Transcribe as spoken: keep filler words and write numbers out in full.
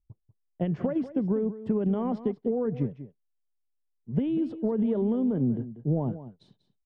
and trace the group to a Gnostic origin. These were the illumined ones,